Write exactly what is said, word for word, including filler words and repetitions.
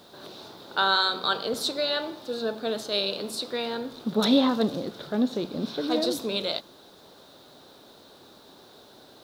Um, on Instagram, there's an Apprentice Instagram. Why do you have an Apprentice Instagram? I just made it.